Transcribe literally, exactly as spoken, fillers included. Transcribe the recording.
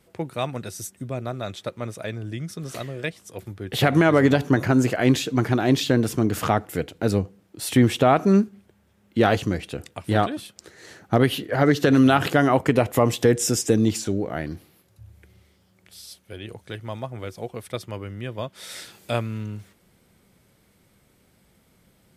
Programm und es ist übereinander, anstatt man das eine links und das andere rechts auf dem Bildschirm. Ich habe mir aber gedacht, man kann sich einst- man kann einstellen, dass man gefragt wird. Also Stream starten, ja, ich möchte. Ach, wirklich? Ja. Habe ich, habe ich dann im Nachgang auch gedacht, warum stellst du es denn nicht so ein? Das werde ich auch gleich mal machen, weil es auch öfters mal bei mir war. Ähm